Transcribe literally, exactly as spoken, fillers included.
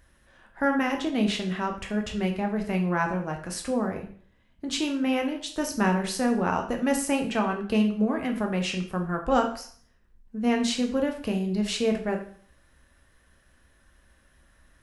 Her imagination helped her to make everything rather like a story, and she managed this matter so well that Miss Saint John gained more information from her books than she would have gained if she had read